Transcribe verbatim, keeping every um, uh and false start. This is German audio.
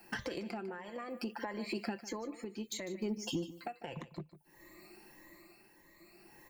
machte Inter Mailand die Qualifikation für die Champions League perfekt.